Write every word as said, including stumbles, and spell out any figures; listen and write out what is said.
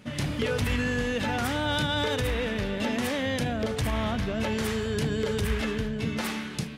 यो दिल है